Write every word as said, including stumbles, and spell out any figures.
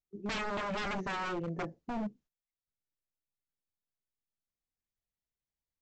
Não, não realizei ainda. Hum.